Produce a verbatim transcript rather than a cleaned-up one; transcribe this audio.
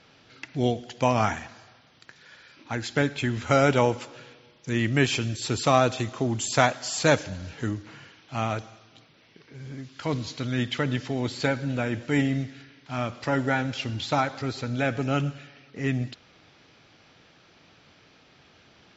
walked by. I expect you've heard of the mission society called Sat seven, who uh, constantly twenty-four seven they beam uh, programs from Cyprus and Lebanon in